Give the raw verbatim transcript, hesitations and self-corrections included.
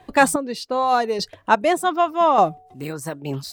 caçando histórias. A benção, vovó. Deus abençoe.